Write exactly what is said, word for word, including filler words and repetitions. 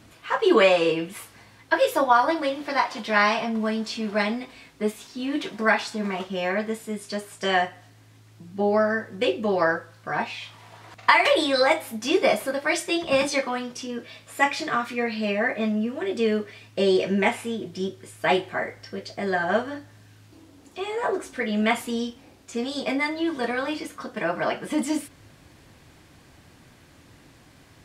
Happy waves! Okay, so while I'm waiting for that to dry, I'm going to run this huge brush through my hair. This is just a boar, big boar brush. Alrighty, let's do this. So the first thing is you're going to section off your hair, and you want to do a messy, deep side part, which I love. And that looks pretty messy to me. And then you literally just clip it over like this. It's just